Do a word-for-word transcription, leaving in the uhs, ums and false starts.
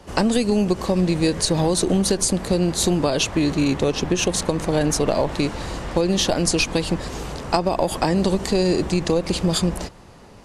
Anregungen bekommen, die wir zu Hause umsetzen können, zum Beispiel die Deutsche Bischofskonferenz oder auch die polnische anzusprechen, aber auch Eindrücke, die deutlich machen,